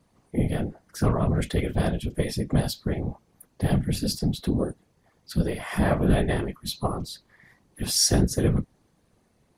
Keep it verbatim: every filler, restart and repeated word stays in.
Again, accelerometers take advantage of basic mass spring damper systems to work, so they have a dynamic response. They're sensitive